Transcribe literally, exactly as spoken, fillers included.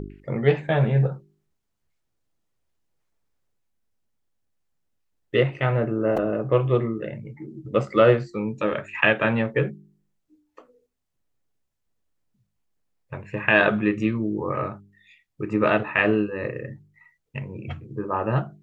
كان بيحكي عن ايه ده؟ بيحكي عن ال برضه ال يعني الباست لايفز، وانت بقى في حياة تانية وكده. كان في حياة قبل دي و... ودي بقى الحياة اللي يعني اللي بعدها.